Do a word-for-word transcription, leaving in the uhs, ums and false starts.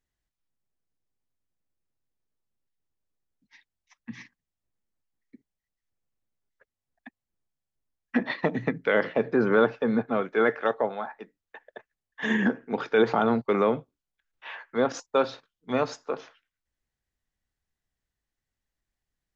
انت ما خدتش بالك ان انا قلت لك رقم واحد مختلف عنهم كلهم؟ مية وستاشر. مية وستاشر.